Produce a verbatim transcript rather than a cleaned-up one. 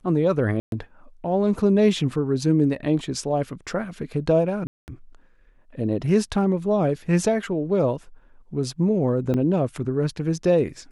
On the other hand, all inclination for resuming the anxious life of traffic had died out of him, and at his time of life his actual wealth was more than enough for the rest of his days.